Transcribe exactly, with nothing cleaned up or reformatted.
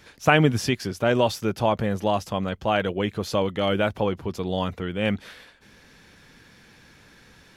Same with the Sixers. They lost to the Taipans last time they played a week or so ago. That probably puts a line through them.